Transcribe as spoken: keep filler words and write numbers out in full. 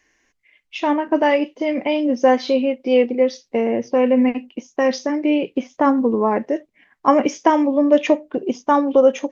Şu ana kadar gittiğim en güzel şehir diyebilir, e, söylemek istersen bir İstanbul vardı. Ama İstanbul'un da çok İstanbul'da da çok